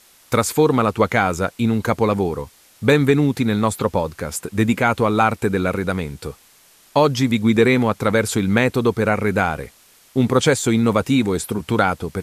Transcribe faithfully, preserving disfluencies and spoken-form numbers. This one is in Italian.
Trasforma la tua casa in un capolavoro. Benvenuti nel nostro podcast dedicato all'arte dell'arredamento. Oggi vi guideremo attraverso il metodo per arredare, un processo innovativo e strutturato per